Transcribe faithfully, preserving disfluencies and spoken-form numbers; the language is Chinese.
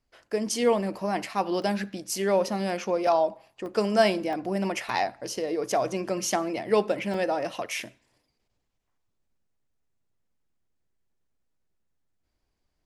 跟鸡肉那个口感差不多，但是比鸡肉相对来说要就是更嫩一点，不会那么柴，而且有嚼劲，更香一点。肉本身的味道也好吃。